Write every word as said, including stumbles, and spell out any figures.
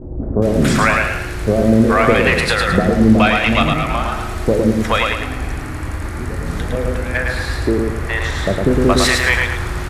Friend, Prime Minister, Baini Mahama, Pacific